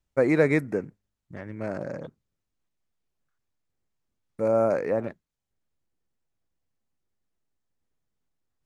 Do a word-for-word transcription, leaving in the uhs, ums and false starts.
فقيرة جدا يعني ما ف يعني